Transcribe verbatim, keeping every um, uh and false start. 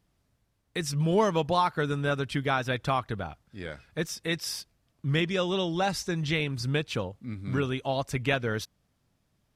it's more of a blocker than the other two guys I talked about. Yeah. It's it's maybe a little less than James Mitchell, mm-hmm. really, altogether.